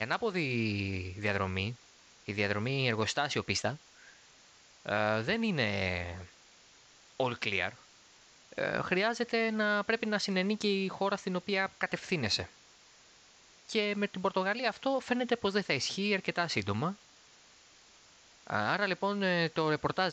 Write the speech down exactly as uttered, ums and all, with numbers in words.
Η ανάποδη διαδρομή, η διαδρομή εργοστάσιο πίστα, ε, δεν είναι all clear. Ε, χρειάζεται να πρέπει να συνενεί και η χώρα στην οποία κατευθύνεσαι. Και με την Πορτογαλία αυτό φαίνεται πως δεν θα ισχύει αρκετά σύντομα. Άρα λοιπόν το ρεπορτάζ